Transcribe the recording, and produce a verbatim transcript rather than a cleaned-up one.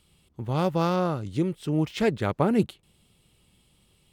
واہ وا! یم ژوٗنٹھۍ چھا جاپانٕکۍ ؟